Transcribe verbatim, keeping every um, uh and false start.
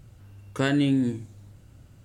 cunning